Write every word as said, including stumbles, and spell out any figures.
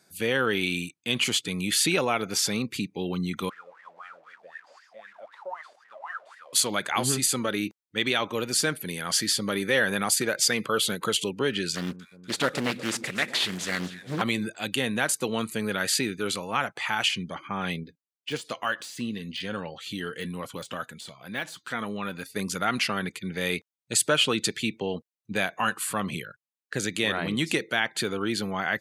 very interesting. You see a lot of the same people when you go. So like I'll mm-hmm. see somebody, maybe I'll go to the symphony and I'll see somebody there, and then I'll see that same person at Crystal Bridges, and you start to make these connections. And I mean, again, that's the one thing that I see, that there's a lot of passion behind just the art scene in general here in Northwest Arkansas. And that's kind of one of the things that I'm trying to convey, especially to people that aren't from here. Because again, right. when you get back to the reason why I